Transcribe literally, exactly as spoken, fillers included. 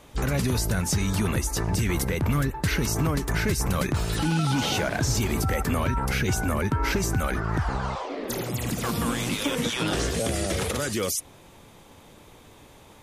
Радиостанции «Юность» девять пять ноль шесть ноль шесть ноль. И еще раз девять пять ноль шесть ноль шесть ноль. Радио.